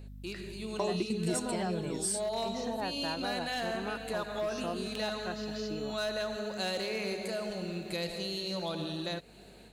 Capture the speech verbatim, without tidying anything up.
El cristiano és heretada de forma autosòmica recessiva.